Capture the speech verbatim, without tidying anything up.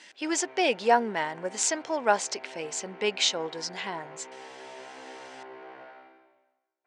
He was a big young man with a simple rustic face and big shoulders and hands.